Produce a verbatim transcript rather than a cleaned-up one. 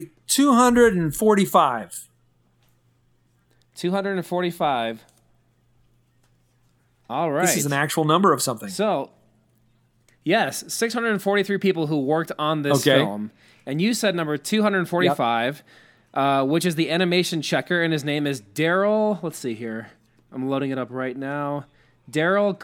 two hundred forty-five. two hundred forty-five. All right. This is an actual number of something. So, yes, six hundred forty-three people who worked on this okay. film. And you said number two hundred forty-five, yep. uh, which is the animation checker, and his name is Daryl. Let's see here. I'm loading it up right now. Daryl